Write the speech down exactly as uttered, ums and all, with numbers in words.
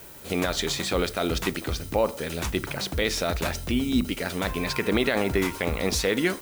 Gimnasios y solo están los típicos deportes, las típicas pesas, las típicas máquinas que te miran y te dicen, ¿en serio?